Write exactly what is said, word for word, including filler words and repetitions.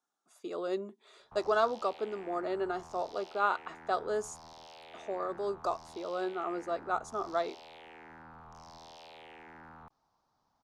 feeling. Like when I woke up in the morning and I thought like that, I felt this horrible gut feeling. I was like, that's not right.